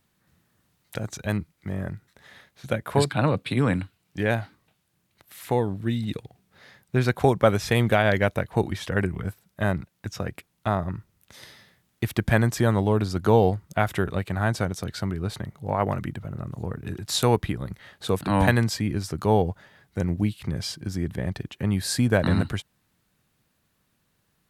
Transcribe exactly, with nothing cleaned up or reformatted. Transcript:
That's, and man, so that quote. It's kind of appealing. Yeah. For real. There's a quote by the same guy I got that quote we started with. And it's like, um, if dependency on the Lord is the goal, after, like in hindsight, it's like somebody listening, well, I want to be dependent on the Lord. It, it's so appealing. So if dependency oh. is the goal, then weakness is the advantage. And you see that mm. in the perspective.